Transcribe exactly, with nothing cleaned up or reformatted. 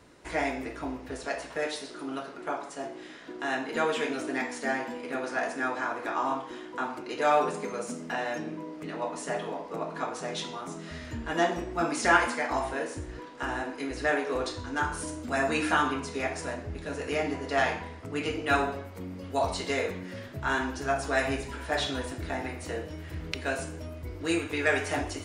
Came, they come, prospective purchasers come and look at the property. Um, he'd always ring us the next day. He'd always let us know how they got on. Um, he'd always give us, um, you know, what was said or what, what the conversation was. And then when we started to get offers, um, it was very good, and that's where we found him to be excellent, because at the end of the day, we didn't know what to do, and that's where his professionalism came into, because we would be very tempted